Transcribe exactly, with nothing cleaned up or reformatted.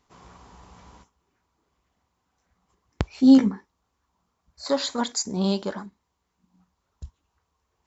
фильмы со шварценеггером